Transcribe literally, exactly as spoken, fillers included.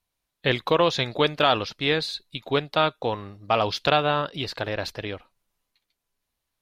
El coro se encuentra a los pies y cuenta con balaustrada y escalera exterior.